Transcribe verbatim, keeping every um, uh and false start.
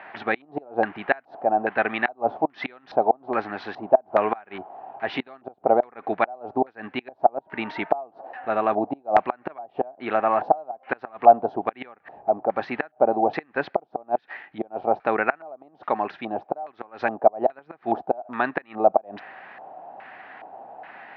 els veïns i les entitats que n'han determinat les funcions segons les necessitats del barri. Així doncs, es preveu recuperar les dues antigues sales principals, la de la botiga a la planta baixa i la de la sala d'actes a la planta superior, amb capacitat per a dues-centes persones i on es restauraran elements com els finestrals o les encavallades de fusta, mantenint l'aparença.